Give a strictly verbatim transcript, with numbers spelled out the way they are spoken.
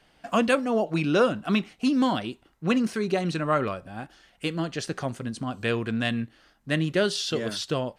I don't know what we learn. I mean, he might, winning three games in a row like that, it might just, the confidence might build, and then then he does sort yeah. of start